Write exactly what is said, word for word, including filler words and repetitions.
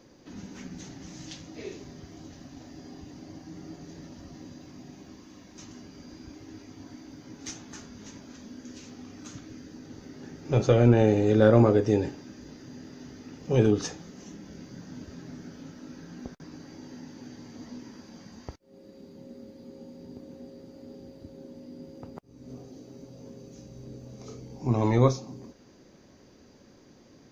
No saben el aroma que tiene, muy dulce. Bueno amigos,